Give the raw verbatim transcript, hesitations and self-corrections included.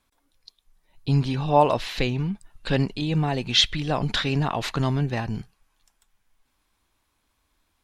In die Hall of Fame können ehemalige Spieler und Trainer aufgenommen werden.